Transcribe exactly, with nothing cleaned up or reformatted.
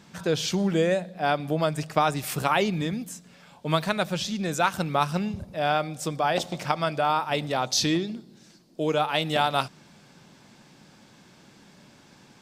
nach der Schule, ähm, wo man sich quasi frei nimmt. Und man kann da verschiedene Sachen machen. Ähm, zum Beispiel kann man da ein Jahr chillen oder ein Jahr nach